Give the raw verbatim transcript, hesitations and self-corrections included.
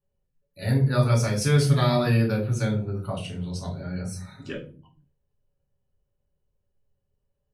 And I was gonna say series finale that presented with costumes or something, I guess. Yep.